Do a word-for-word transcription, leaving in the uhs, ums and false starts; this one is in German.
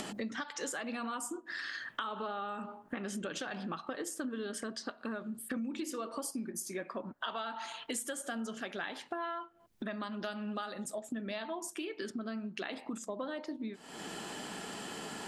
intakt ist einigermaßen. Aber wenn das in Deutschland eigentlich machbar ist, dann würde das halt äh, vermutlich sogar kostengünstiger kommen. Aber ist das dann so vergleichbar, wenn man dann mal ins offene Meer rausgeht? Ist man dann gleich gut vorbereitet? Wie